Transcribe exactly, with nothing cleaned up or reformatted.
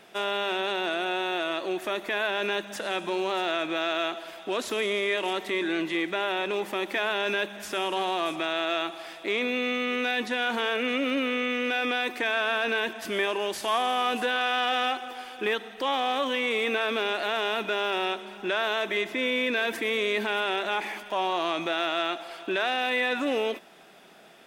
فكانت أبوابا وسيرت الجبال فكانت سرابا إن جهنم كانت مرصادا للطاغين مآبا لابثين فيها أحقابا لا يذوق